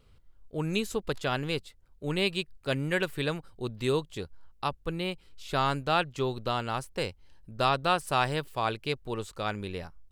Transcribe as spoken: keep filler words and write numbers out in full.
उन्नी सौ पचानुएं च, उ'नें गी कन्नड़ फिल्म उद्योग च अपने शानदार जोगदान आस्तै दादा साहेब फाल्के पुरस्कार मिलेआ।